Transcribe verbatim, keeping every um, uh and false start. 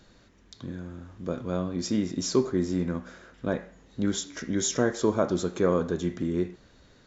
ya but well you see it's it's so crazy you know like you you strive so hard to secure the G P A